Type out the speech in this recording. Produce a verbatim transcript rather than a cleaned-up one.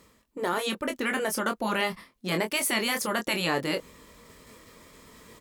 நான் எப்படி திருடனை சுட போறேன்? எனக்கே சரியா சுட தெரியாது.